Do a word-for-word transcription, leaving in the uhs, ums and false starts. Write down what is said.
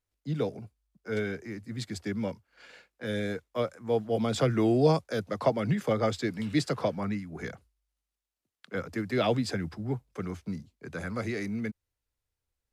i loven, øh, det vi skal stemme om, øh, og hvor, hvor man så lover, at der kommer en ny folkeafstemning, hvis der kommer en E U her. Ja, det, det afviser han jo pure fornuften i, da han var herinde, men